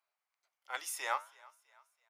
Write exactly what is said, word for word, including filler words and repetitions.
Un lycéen